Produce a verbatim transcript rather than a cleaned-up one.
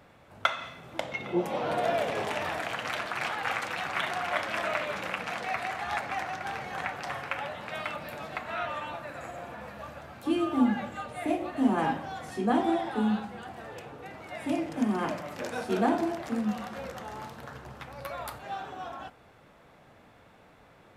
きゅうばんセンター島田君、センター島田君。